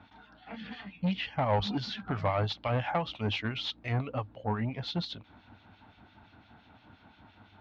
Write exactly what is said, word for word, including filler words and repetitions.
Each house is supervised by a housemistress and a boarding assistant.